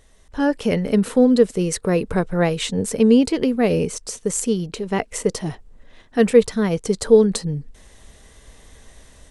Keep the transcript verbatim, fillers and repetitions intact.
Perkin, informed of these great preparations, immediately raised the siege of Exeter and retired to Taunton.